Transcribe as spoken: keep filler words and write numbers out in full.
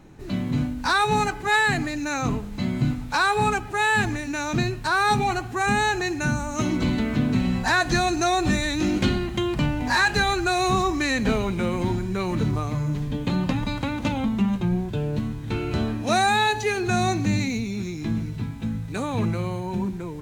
I want a prime me now. I want a prime me now. I want a prime me now. I don't know me. I don't know me. No, no, no, the mom. Won't you know me? No, no.